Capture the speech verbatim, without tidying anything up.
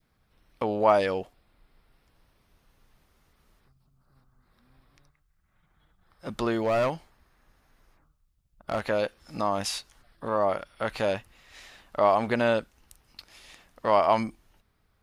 A whale. A blue whale? Okay, nice. Right, okay. Alright, I'm gonna... Right, I'm